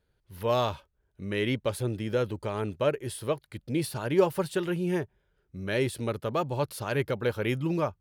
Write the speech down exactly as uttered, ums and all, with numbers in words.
واہ! میری پسندیدہ دکان پر اس وقت کتنی ساری آفرز چل رہی ہیں۔ میں اس مرتبہ بہت سارے کپڑے خرید لوں گا۔